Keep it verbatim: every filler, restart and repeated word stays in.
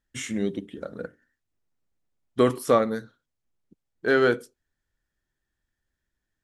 düşünüyorduk yani. Dört sahne. Evet.